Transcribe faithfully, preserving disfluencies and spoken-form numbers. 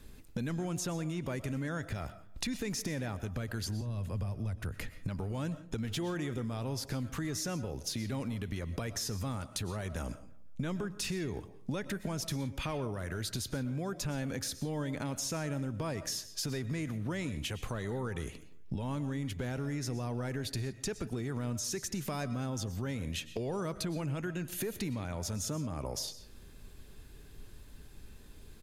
The number one selling e-bike in America. Two things stand out that bikers love about Lectric. Number one, the majority of their models come pre-assembled, so you don't need to be a bike savant to ride them. Number two, Lectric wants to empower riders to spend more time exploring outside on their bikes, so they've made range a priority. Long-range batteries allow riders to hit typically around sixty-five miles of range, or up to one hundred fifty miles on some models.